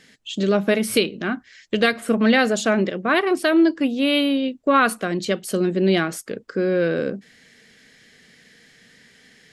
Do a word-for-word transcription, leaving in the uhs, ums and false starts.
și de la farisei, da? Deci dacă formulează așa întrebarea, înseamnă că ei cu asta încep să-l învinuiască, că